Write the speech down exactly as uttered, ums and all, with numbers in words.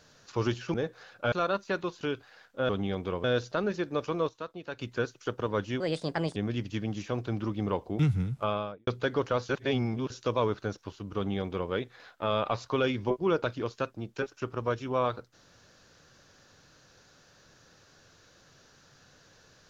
stworzyć szumy. Deklaracja dotyczy broni jądrowej. Stany Zjednoczone ostatni taki test przeprowadziły, jeśli pamięć nie myli, w dziewięćdziesiątym drugim roku, mm-hmm. a od tego czasu już testowały w ten sposób broni jądrowej, a, a z kolei w ogóle taki ostatni test przeprowadziła